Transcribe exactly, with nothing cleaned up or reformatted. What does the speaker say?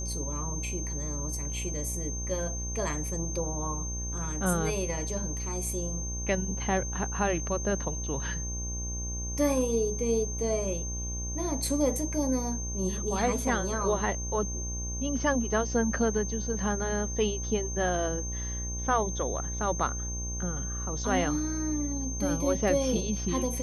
组，然后去可能我想去的是哥格兰芬多啊、呃、之类的、嗯，就很开心。跟 Harry Harry Potter 同组。对对对，那除了这个呢，你你还想要？我还我印象比较深刻的就是他那个飞天的扫帚啊，扫把，嗯，好帅哦。啊，对对对，我想骑一骑。他的